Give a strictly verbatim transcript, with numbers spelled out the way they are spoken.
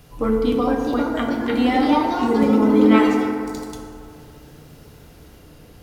Deportivo fue ampliado y remodelado.